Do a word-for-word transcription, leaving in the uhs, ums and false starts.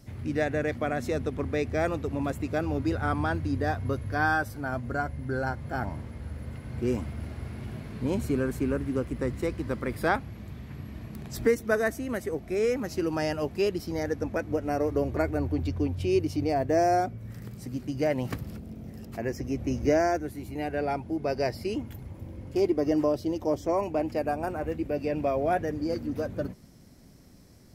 tidak ada reparasi atau perbaikan untuk memastikan mobil aman tidak bekas nabrak belakang. Oke, ini sealer-sealer juga kita cek, kita periksa. Space bagasi masih oke, masih lumayan oke. Di sini ada tempat buat naruh dongkrak dan kunci-kunci. Di sini ada segitiga nih, ada segitiga. Terus di sini ada lampu bagasi. Oke, di bagian bawah sini kosong. Ban cadangan ada di bagian bawah dan dia juga ter